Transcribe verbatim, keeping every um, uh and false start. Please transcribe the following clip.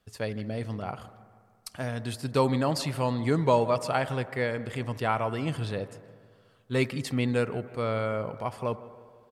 de twee niet mee vandaag. Uh, dus de dominantie van Jumbo, wat ze eigenlijk uh, in het begin van het jaar hadden ingezet, leek iets minder op, uh, op afgelopen